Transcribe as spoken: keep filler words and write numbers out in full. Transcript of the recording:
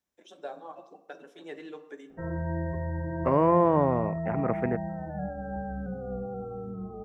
شجعناه على طول بتاعت رافينيا دي اللوب دي. اه يا عم رافينيا